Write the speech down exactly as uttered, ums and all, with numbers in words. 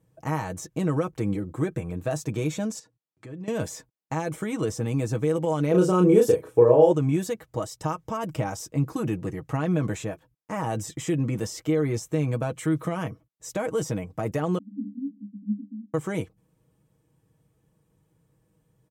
Ads interrupting your gripping investigations? Good news. Ad-free listening is available on Amazon Music for all the music plus top podcasts included with your Prime membership. Ads shouldn't be the scariest thing about true crime. Start listening by downloading for free.